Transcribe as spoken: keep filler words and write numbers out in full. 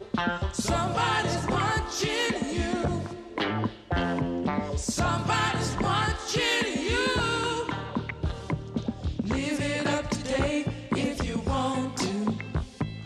Somebody's watching you. Somebody's watching you. Live it up today if you want to.